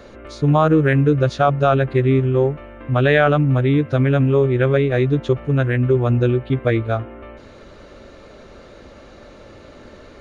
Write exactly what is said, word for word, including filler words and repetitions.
సుమారు రెండు దశాబ్దాల కెరీర్లో మలయాళం మరియు తమిళంలో ఇరవై ఐదు చొప్పున రెండు వందలుకి పైగా